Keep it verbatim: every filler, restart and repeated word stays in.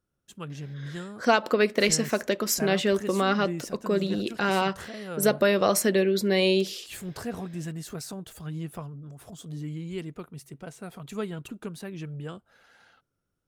Chlápkovi, který se fakt jako snažil pomáhat okolí a zapojoval se do různých...